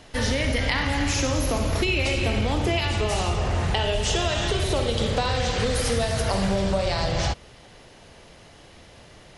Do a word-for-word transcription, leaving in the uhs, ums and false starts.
De R M Shaw sont priés de monter à bord. R M Shaw et tout son équipage vous souhaitent un bon voyage.